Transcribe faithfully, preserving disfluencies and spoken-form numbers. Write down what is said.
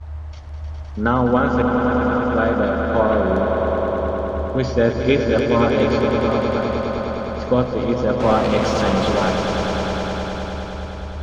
Now once I apply the power rule, which says h to the power x is equal to e to the power x times y.